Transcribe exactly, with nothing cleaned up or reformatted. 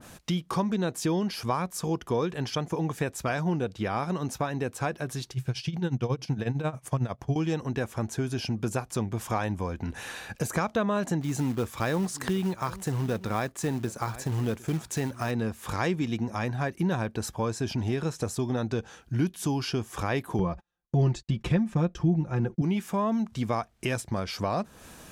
Die Kombination Schwarz-Rot-Gold entstand vor ungefähr zweihundert Jahren, und zwar in der Zeit, als sich die verschiedenen deutschen Länder von Napoleon und der französischen Besatzung befreien wollten. Es gab damals in diesen Befreiungskriegen achtzehnhundertdreizehn bis achtzehnhundertfünfzehn eine Freiwilligeneinheit innerhalb des preußischen Heeres, das sogenannte Lützowsche Freikorps. Und die Kämpfer trugen eine Uniform, die war erstmal schwarz.